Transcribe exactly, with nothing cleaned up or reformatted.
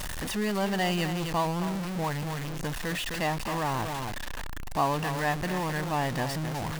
At three eleven a.m. the following morning, the first calf arrived, followed in rapid order by a dozen more.